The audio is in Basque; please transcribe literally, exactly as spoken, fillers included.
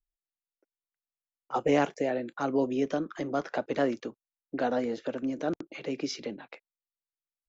Habeartearen albo bietan hainbat kapera ditu, garai ezberdinetan eraiki zirenak.